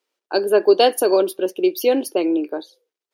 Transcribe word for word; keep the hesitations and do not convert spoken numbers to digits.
Executat segons prescripcions tècniques.